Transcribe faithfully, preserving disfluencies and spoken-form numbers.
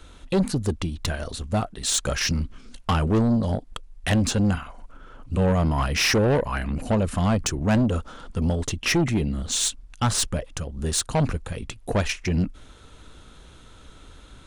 Into the details of that discussion I will not enter now, nor am I sure I am qualified to render the multitudinous aspect of this complicated question